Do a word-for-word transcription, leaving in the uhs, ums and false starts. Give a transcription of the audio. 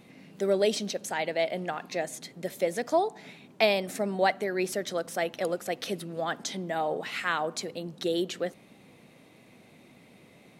the relationship side of it and not just the physical. And from what their research looks like, it looks like kids want to know how to engage with